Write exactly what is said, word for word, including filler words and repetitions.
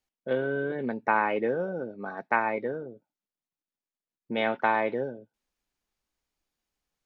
เอ้ยมันตายเด้อหมาตายเด้อแมวตายเด้อ